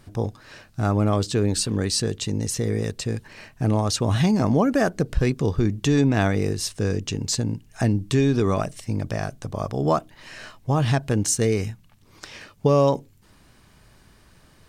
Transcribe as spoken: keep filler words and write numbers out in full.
Uh, when I was doing some research in this area to analyse, well, hang on, what about the people who do marry as virgins and, and do the right thing about the Bible? What what happens there? Well,